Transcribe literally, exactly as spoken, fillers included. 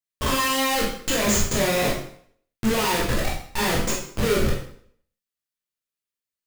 I just uh, like and put